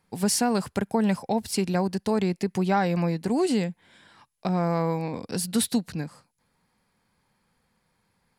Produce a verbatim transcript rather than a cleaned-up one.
веселих, прикольних опцій для аудиторії типу я і мої друзі з доступних.